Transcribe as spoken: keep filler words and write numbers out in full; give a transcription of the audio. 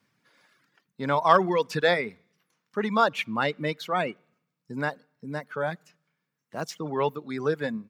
You know, our world today, pretty much might makes right. Isn't that, isn't that correct? That's the world that we live in